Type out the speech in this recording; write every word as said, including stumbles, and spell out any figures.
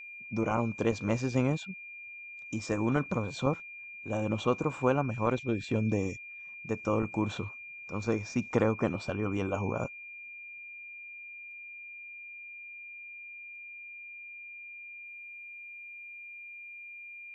Duraron tres meses en eso y según el profesor, la de nosotros fue la mejor exposición de, de todo el curso. Entonces sí creo que nos salió bien la jugada.